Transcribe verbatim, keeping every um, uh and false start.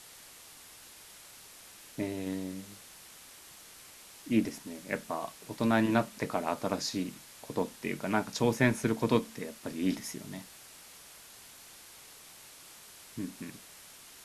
えー、いいですね。やっぱ大人になってから新しいことっていうか、なんか挑戦することってやっぱりいいですよね。うんうん。